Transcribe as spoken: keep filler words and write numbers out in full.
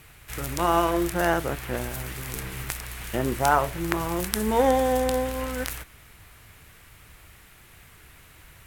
For miles have I traveled, ten thousand miles or more,